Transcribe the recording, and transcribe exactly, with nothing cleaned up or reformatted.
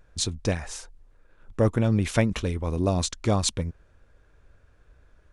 of death, broken only faintly by the last gasping